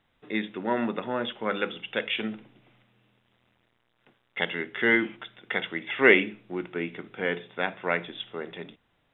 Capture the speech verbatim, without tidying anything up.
is the one with the highest required levels of protection. Category two, category three would be compared to the apparatus for intended